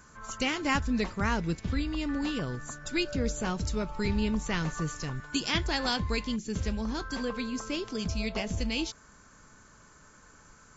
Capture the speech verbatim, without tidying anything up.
Stand out from the crowd with premium wheels. Treat yourself to a premium sound system. The anti-lock braking system will help deliver you safely to your destination.